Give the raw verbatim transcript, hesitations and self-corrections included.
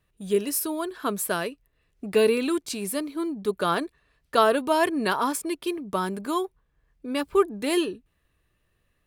ییٚلہ سون ہمسایہ گھریلو چیزن ہنٛد دکان کارٕبار نہٕ آسنہٕ کنۍ بنٛد گوٚو مےٚ پھُٹ دل۔